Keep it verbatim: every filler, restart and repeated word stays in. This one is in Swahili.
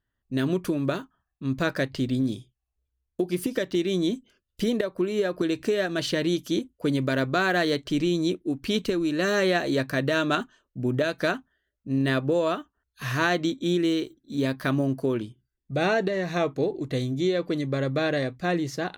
Namutumba mpaka Tirinyi. Ukifika Tirinyi, pinda kulia kuelekea mashariki kwenye barabara ya Tirinyi, upite wilaya ya Kadama, Budaka na Boa hadi ile ya Kamonkoli. Baada ya hapo utaingia kwenye barabara ya Palisa